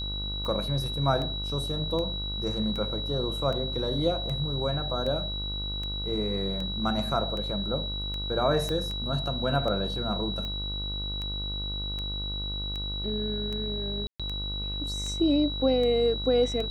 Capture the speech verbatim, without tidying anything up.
corregime si estoy mal, yo siento desde mi perspectiva de usuario que la I A es muy buena para eh, manejar, por ejemplo, pero a veces no es tan buena para elegir una ruta. Mm, sí, puede, puede ser